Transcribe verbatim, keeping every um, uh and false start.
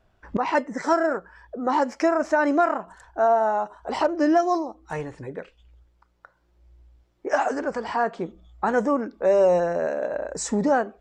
ما حد تكرر ما حد تكرر ثاني مرة. آه الحمد لله والله. أين تنقر؟ يا حضرة الحاكم أنا ذول آه السودان